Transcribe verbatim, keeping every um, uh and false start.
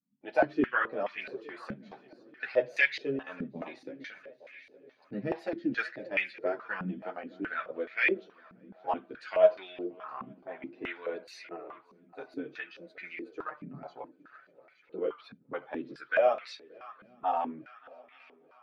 It's actually broken up into two sections, the head section and the body section. The head section just contains background information about the web page, like the title, um, maybe keywords um, that search engines can use to recognize what the web, web page is about. Um,